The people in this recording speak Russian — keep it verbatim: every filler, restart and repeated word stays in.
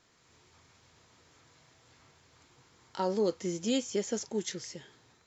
алло ты здесь я соскучился